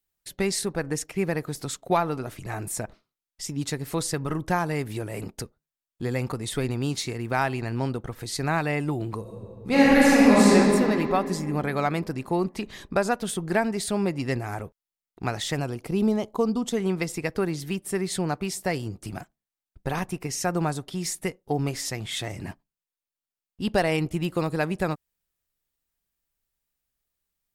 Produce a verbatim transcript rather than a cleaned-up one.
Spesso per descrivere questo squalo della finanza si dice che fosse brutale e violento. L'elenco dei suoi nemici e rivali nel mondo professionale è lungo. Viene presa in considerazione l'ipotesi di un regolamento di conti basato su grandi somme di denaro, ma la scena del crimine conduce gli investigatori svizzeri su una pista intima: pratiche sadomasochiste o messa in scena. I parenti dicono che la vita